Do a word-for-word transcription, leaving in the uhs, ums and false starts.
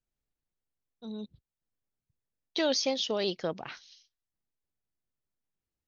嗯，就先说一个吧。